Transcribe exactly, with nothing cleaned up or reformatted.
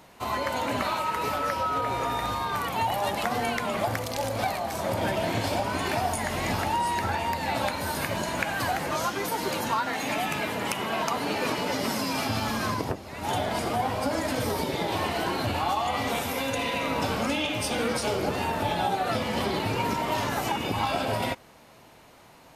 Three, two, two.